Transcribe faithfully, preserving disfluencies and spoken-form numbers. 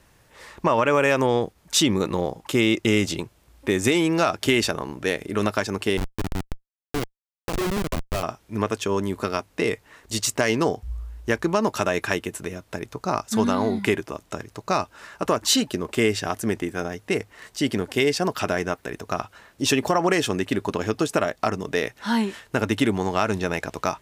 まあ我々あのチームの経営陣で全員が経営者なので、いろんな会社の経営が沼田町に伺って自治体の役場の課題解決でやったりとか相談を受けるとだったりとか、うん、あとは地域の経営者集めていただいて地域の経営者の課題だったりとか一緒にコラボレーションできることがひょっとしたらあるので、はい、なんかできるものがあるんじゃないかとか、